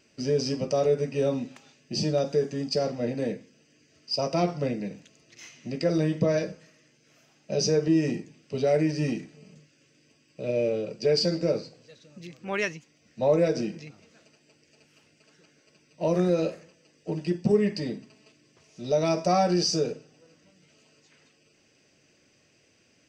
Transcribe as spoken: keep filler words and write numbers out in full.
जी बता रहे थे कि हम इसी नाते तीन चार महीने सात आठ महीने निकल नहीं पाए। ऐसे अभी पुजारी जी जयशंकर मौर्य जी मौर्य जी, जी और उनकी पूरी टीम लगातार इस